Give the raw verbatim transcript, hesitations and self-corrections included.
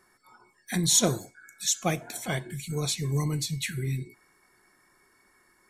And so, despite the fact that he was a Roman centurion,